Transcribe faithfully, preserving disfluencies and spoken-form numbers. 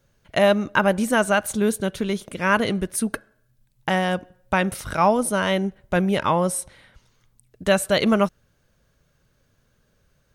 Ähm, aber dieser Satz löst natürlich gerade in Bezug äh, beim Frausein bei mir aus, dass da immer noch